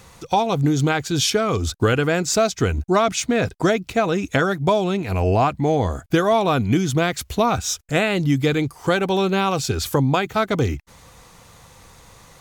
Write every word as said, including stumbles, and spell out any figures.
All of Newsmax's shows, Greta Van Susteren, Rob Schmidt, Greg Kelly, Eric Bowling, and a lot more. They're all on Newsmax Plus, and you get incredible analysis from Mike Huckabee.